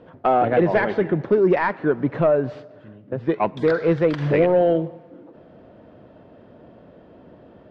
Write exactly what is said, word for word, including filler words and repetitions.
Uh, it is actually completely accurate because the, there is a moral